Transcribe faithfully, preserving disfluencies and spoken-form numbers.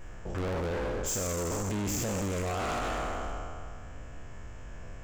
Love it. So these can be a lot.